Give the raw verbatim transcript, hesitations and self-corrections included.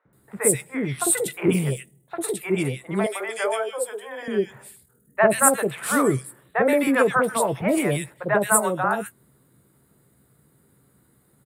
Say, you're such an idiot. Such an idiot. You might be such an idiot. That's not the truth. That may be a personal opinion, but that's not what God